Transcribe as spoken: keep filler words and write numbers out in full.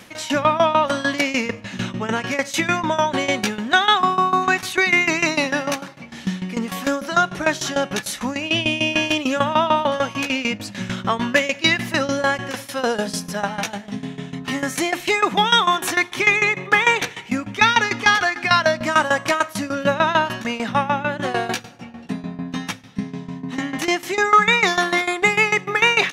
your lip. When I get you moaning, you know it's real. Can you feel the pressure between your hips? I'll make it feel like the first time. Cause if you want to keep me, you gotta, gotta, gotta, gotta, got to love me harder. And if you really